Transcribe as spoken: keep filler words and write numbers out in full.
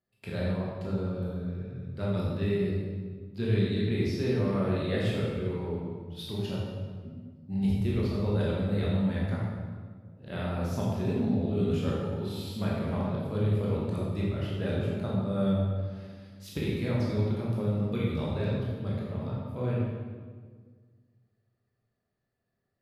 Greia at det er veldig drøye priser, og jeg kjøper jo stort sett nitti prosent av delene mine gjennom Meka. Jeg samtidig må du undersøke hos merkeforhandler for i forhold til diverse deler, så kan det sprike ganske godt. Du kan få en original del hos merkeforhandler for